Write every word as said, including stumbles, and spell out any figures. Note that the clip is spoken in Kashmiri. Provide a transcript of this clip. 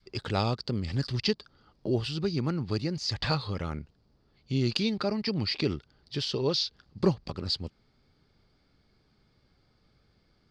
اخلاق تہٕ محنت وچھتھ اوسس بہٕ یمن ؤرین سیٹھاہ حٲران۔ یہ یقین کرن چھ مشکل ز سۄ ٲس برٛونٛہہ پکنس مت۔